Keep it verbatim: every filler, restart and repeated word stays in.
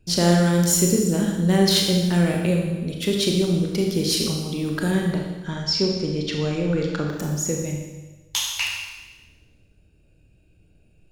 Kyaruranisiriza N R M nikyo kiri omu buteegyeki omuri Uganda ahansi y'obutegyeki bwa Yoweri Kaguta Museveni.